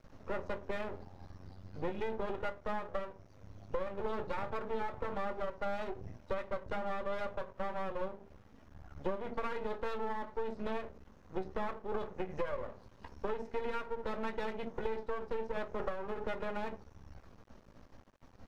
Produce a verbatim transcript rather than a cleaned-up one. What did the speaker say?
कर सकते हैं। दिल्ली, कोलकाता, बेंगलोर, जहां पर भी आपका माल जाता है, चाहे कच्चा माल हो या पक्का माल हो, जो भी प्राइस होता है वो आपको इसमें विस्तार पूर्वक दिख जाएगा। तो इसके लिए आपको करना क्या है कि प्ले स्टोर से इस ऐप को डाउनलोड कर लेना है।